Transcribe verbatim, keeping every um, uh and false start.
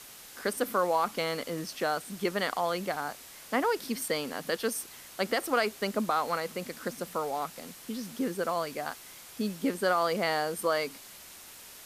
Christopher Walken is just giving it all he got. And I know I keep saying that. That's just, like, that's what I think about when I think of Christopher Walken. He just gives it all he got. He gives it all he has. Like,